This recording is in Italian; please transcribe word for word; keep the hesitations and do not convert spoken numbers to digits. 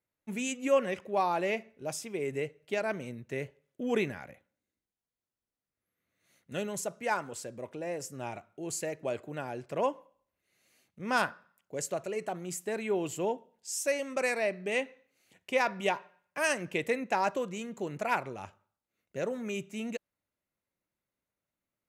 Un video nel quale la si vede chiaramente urinare. Noi non sappiamo se è Brock Lesnar o se è qualcun altro, ma questo atleta misterioso sembrerebbe che abbia anche tentato di incontrarla per un meeting